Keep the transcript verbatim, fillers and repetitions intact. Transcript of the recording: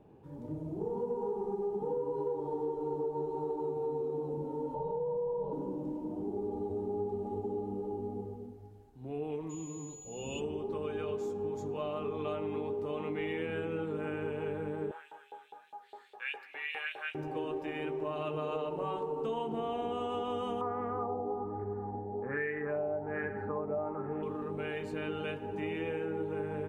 Ei äänet sodan hurmeiselle tielle,